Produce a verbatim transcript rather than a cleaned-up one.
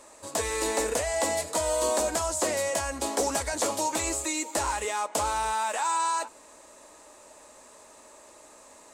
Te reconocerán una canción publicitaria para